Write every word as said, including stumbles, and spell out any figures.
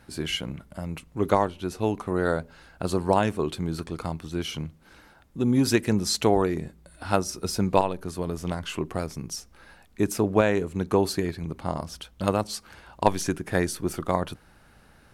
musician and regarded his whole career as a rival to musical composition. The music in the story has a symbolic as well as an actual presence. It's a way of negotiating the past. Now that's obviously the case with regard to